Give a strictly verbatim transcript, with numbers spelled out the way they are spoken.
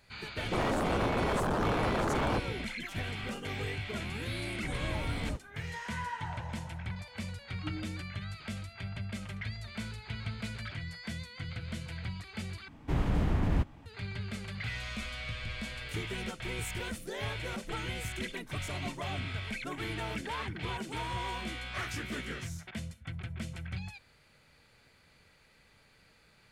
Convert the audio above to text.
You can't run away from me. Keeping the peace cause they're the police. Keeping crooks on the run. The Reno nine one one. Action figures.